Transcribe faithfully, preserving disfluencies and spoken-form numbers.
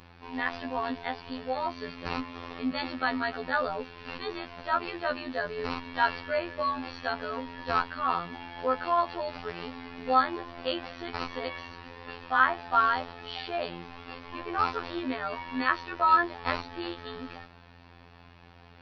Masterbalance S P wall system, invented by Michael Bello. Visit w w w dot spray foam stucco dot com or call toll-free one eight six six, five five, shade. You can also email masterbond S P Inc